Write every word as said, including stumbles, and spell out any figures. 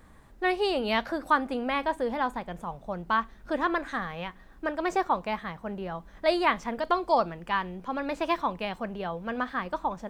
แล้วที่อย่างเงี้ยคือความจริงแม่ก็ซื้อให้เราใส่กันสองคนปะคือถ้ามันหายอ่ะมันก็ไม่ใช่ของแกหายคนเดียวและอีกอย่างฉันก็ต้องโกรธเหมือนกันเพราะมันไม่ใช่แค่ของแกคนเดียวมันมาหายก็ของฉัน